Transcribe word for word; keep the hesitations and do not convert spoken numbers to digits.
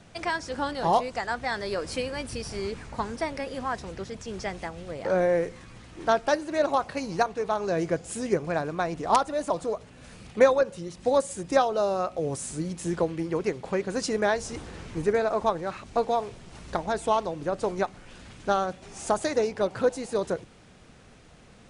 健康时空扭曲感到非常的有趣，因为其实狂战跟异化虫都是近战单位啊。呃，那但是这边的话，可以让对方的一个资源会来的慢一点啊。这边守住没有问题，不过死掉了哦，十一只工兵有点亏，可是其实没关系，你这边的二矿已经二矿赶快刷农比较重要。那 Sase 的一个科技是有整。